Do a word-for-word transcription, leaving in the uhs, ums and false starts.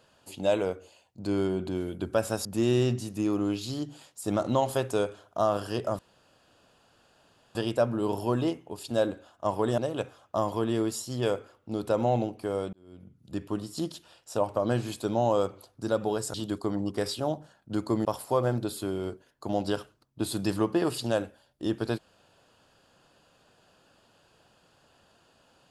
Au final, de, de, de passation d'idées, d'idéologie, c'est maintenant en fait euh, un, ré- un véritable relais au final, un relais éternel, un relais aussi euh, notamment donc euh, de- des politiques. Ça leur permet justement euh, d'élaborer cette stratégie de communication, de communiquer parfois même de se, comment dire, de se développer au final. Et peut-être